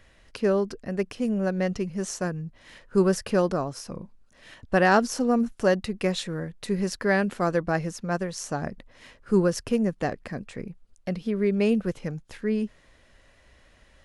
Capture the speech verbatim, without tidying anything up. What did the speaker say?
killed, and the king lamenting his son, who was killed also. But Absalom fled to Geshur, to his grandfather by his mother's side, who was king of that country, and he remained with him three